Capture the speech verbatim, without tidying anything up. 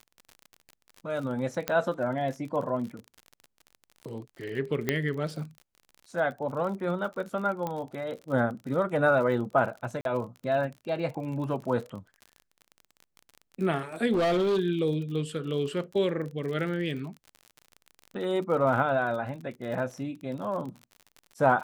Bueno, en ese caso te van a decir corroncho. Ok, ¿por qué? ¿Qué pasa? O sea, corroncho es una persona como que, bueno, primero que nada, Valledupar, hace calor. ¿Qué, qué harías con un buzo puesto? Nada, igual lo, lo, uso- lo uso es por, por verme bien, ¿no? Sí, pero ajá, la, la gente que es así, que no. O sea,